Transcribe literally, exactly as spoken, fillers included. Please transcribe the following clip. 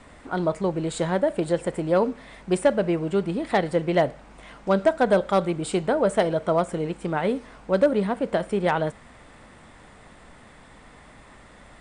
المطلوب للشهادة في جلسة اليوم بسبب وجوده خارج البلاد. وانتقد القاضي بشدة وسائل التواصل الاجتماعي ودورها في التأثير على